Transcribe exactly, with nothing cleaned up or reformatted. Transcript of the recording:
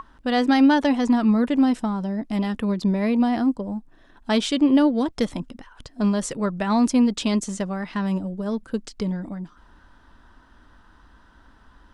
But as my mother has not murdered my father and afterwards married my uncle, I shouldn't know what to think about, unless it were balancing the chances of our having a well-cooked dinner or not.